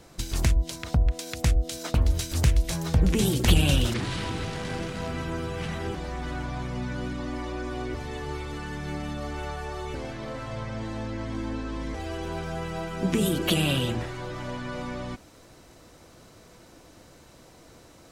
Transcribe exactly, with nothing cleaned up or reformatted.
Beat Game. Beat Game.